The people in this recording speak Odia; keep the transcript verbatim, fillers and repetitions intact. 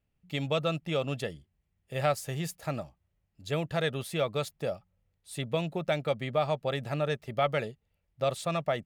କିମ୍ବଦନ୍ତୀ ଅନୁଯାୟୀ, ଏହା ସେହି ସ୍ଥାନ ଯେଉଁଠାରେ ଋଷି ଅଗସ୍ତ୍ୟ ଶିବଙ୍କୁ ତାଙ୍କ ବିବାହ ପରିଧାନରେ ଥିବାବେଳେ ଦର୍ଶନ ପାଇଥିଲେ ।